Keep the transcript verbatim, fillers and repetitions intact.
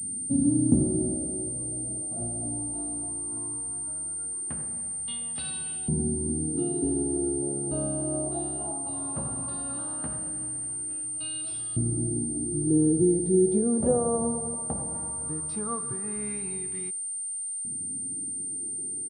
Mary, did you know that your baby